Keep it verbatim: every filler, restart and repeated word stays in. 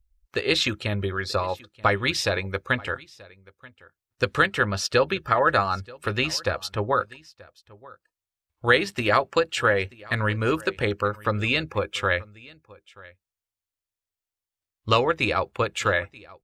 The issue can be resolved by resetting the printer. The printer must still be powered on for these steps to work. Raise the output tray and remove the paper from the input tray. Lower the output tray.